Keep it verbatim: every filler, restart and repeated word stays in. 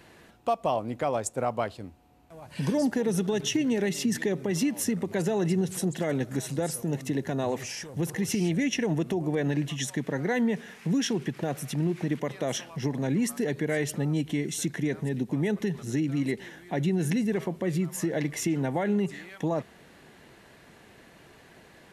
Попал Николай Старобахин. Громкое разоблачение российской оппозиции показал один из центральных государственных телеканалов. В воскресенье вечером в итоговой аналитической программе вышел пятнадцатиминутный репортаж. Журналисты, опираясь на некие секретные документы, заявили, один из лидеров оппозиции Алексей Навальный платный.